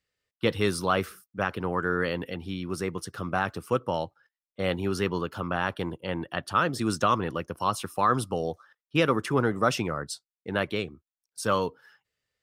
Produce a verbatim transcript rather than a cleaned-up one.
get his life back in order, and and he was able to come back to football, and he was able to come back and and at times he was dominant. Like the Foster Farms Bowl, he had over two hundred rushing yards in that game. So